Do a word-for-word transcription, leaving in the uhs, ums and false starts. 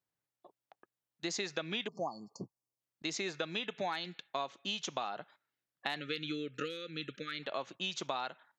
This is the midpoint. This is the midpoint of each bar, and when you draw midpoint of each bar,